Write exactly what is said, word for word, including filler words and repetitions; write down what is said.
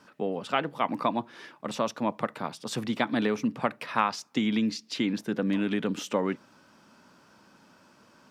hvor vores radioprogrammer kommer, og der så også kommer podcast. Og så er vi i gang med at lave sådan en podcast-delingstjeneste, der minder lidt om story.